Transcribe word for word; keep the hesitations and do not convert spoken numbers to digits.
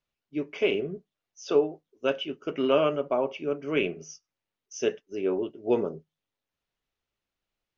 "You came so that you could learn about your dreams," said the old woman.